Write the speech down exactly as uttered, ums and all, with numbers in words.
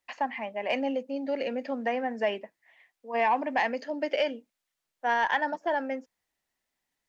أحسن حاجة، لإن الاتنين دول قيمتهم دايمًا زايدة، وعمر ما قيمتهم بتقل، فأنا مثلًا من